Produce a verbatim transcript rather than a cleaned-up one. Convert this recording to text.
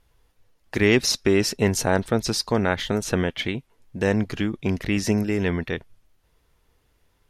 Grave space in San Francisco National Cemetery then grew increasingly limited.